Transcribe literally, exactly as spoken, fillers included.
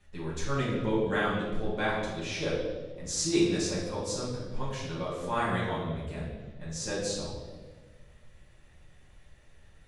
They were turning the boat round to pull back to the ship, and seeing this I felt some compunction about firing on them again, and said so.